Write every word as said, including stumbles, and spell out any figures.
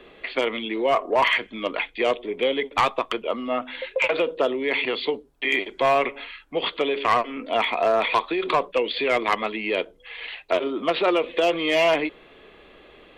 أكثر من لواء واحد من الاحتياط. لذلك أعتقد أن هذا التلويح يصب في إطار مختلف عن حقيقة توسيع العمليات. المسألة الثانية هي